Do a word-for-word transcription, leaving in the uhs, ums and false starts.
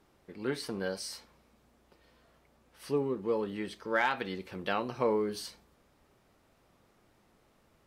we loosen this, fluid will use gravity to come down the hose